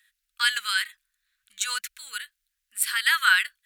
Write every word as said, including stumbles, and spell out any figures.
Alwar, Jodhpur, Jhalawar,